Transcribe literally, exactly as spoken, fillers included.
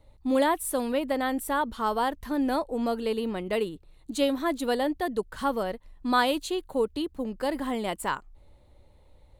मुळात संवेदनांचा भावार्थ न उमगलेली मंडळी जेव्हा ज्वलंत दुःखावर मायेची खोटी फुंकर घालण्याचा